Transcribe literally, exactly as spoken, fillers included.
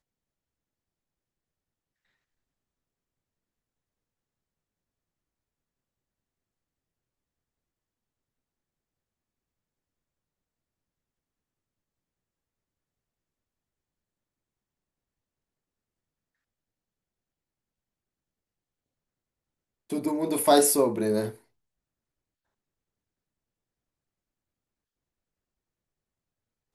Todo mundo faz sobre, né?